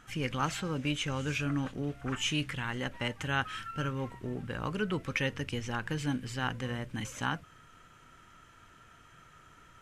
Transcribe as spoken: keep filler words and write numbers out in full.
Fije glasova biće održano u kući Kralja Petra prvog u Beogradu. Početak je zakazan za devetnaest sati.